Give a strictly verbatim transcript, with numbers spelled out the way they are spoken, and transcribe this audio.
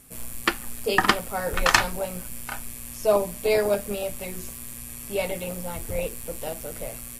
taking apart, reassembling. So bear with me if there's the editing's not great, but that's okay.